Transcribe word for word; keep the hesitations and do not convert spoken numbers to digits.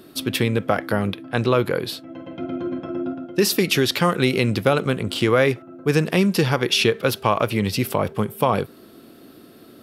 between the background and logos. This feature is currently in development and Q A, with an aim to have it ship as part of Unity five point five.